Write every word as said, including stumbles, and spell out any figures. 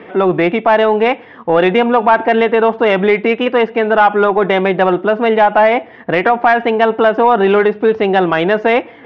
लोग देख ही पा रहे होंगे। और यदि हम लोग बात कर लेते हैं दोस्तों एबिलिटी की, तो इसके अंदर आप लोगों को डैमेज डबल प्लस मिल जाता है, rate of fire single plus है और रिलोड स्पीड सिंगल माइनस है।